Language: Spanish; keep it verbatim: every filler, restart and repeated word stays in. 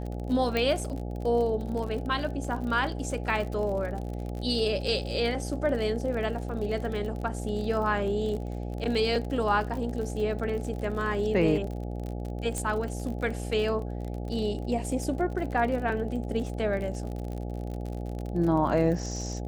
moves o moves mal o pisas mal y se cae todo, ¿verdad? Y eh, era súper denso y ver a la familia también en los pasillos ahí, en medio de cloacas, inclusive por el sistema ahí sí. de, de desagüe súper feo. Y, y así es súper precario realmente y triste ver eso. No, es,